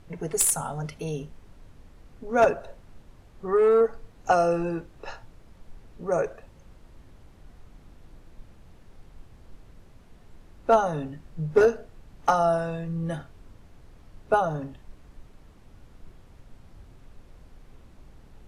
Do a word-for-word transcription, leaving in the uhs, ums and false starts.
with a silent E. Rope, R-O-P, rope. Bone, B-O-N, bone.